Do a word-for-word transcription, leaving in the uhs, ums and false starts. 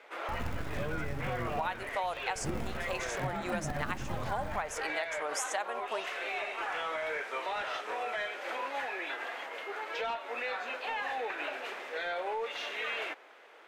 Widely followed S and P Case-Short U S National Home Price Index rose seven point.